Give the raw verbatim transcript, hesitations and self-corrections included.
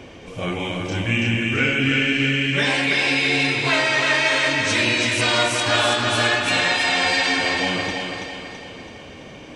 I want to be ready, ready when Jesus comes again.